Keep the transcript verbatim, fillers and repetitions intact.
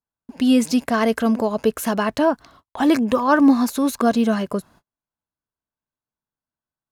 PhD कार्यक्रमको अपेक्षाबाट अलिक डर महसुस गरिरहेको छु।